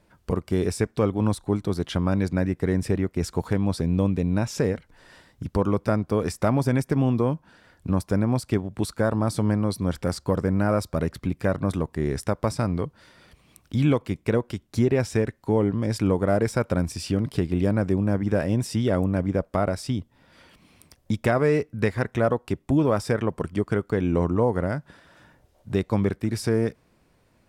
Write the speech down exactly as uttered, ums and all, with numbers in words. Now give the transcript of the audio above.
porque excepto algunos cultos de chamanes, nadie cree en serio que escogemos en dónde nacer, y por lo tanto estamos en este mundo, nos tenemos que buscar más o menos nuestras coordenadas para explicarnos lo que está pasando, y lo que creo que quiere hacer Colm es lograr esa transición hegeliana de una vida en sí a una vida para sí. Y cabe dejar claro que pudo hacerlo, porque yo creo que lo logra, de convertirse